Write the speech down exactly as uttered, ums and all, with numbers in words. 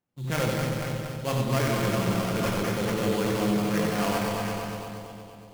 kind of, well, right now,